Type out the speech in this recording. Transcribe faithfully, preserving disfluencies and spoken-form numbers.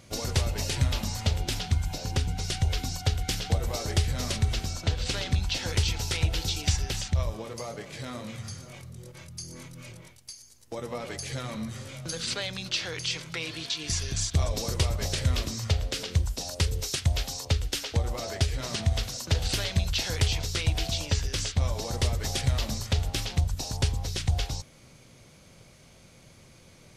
What have I become? The flaming church of baby Jesus. Oh, what have I become? What have I become? The flaming church of baby Jesus. Oh, what have I become?